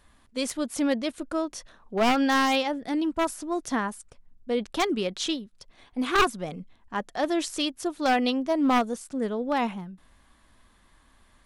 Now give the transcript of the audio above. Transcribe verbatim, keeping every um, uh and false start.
This would seem a difficult, well nigh an impossible task, but it can be achieved, and has been, at other seats of learning than modest little Wareham.